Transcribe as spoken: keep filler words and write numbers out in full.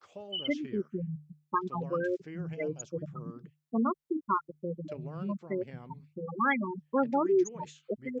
called us here to learn to fear him as we've heard, to learn from him, and to rejoice